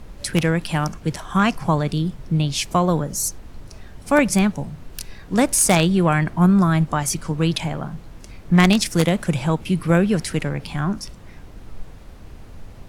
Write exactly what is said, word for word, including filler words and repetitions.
Twitter account with high-quality niche followers. For example, let's say you are an online bicycle retailer. Manage Flitter could help you grow your Twitter account